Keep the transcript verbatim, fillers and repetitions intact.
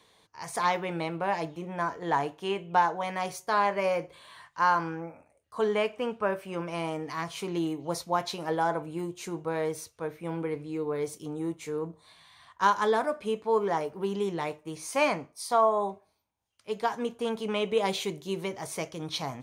As I remember, I did not like it. But when I started um, collecting perfume and actually was watching a lot of YouTubers, perfume reviewers in YouTube, uh, a lot of people like really like this scent. So it got me thinking maybe I should give it a second chance.